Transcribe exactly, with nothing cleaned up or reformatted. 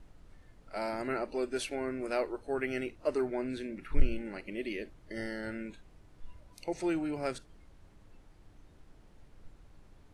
Uh, I'm going to upload this one without recording any other ones in between, like an idiot, and hopefully we will have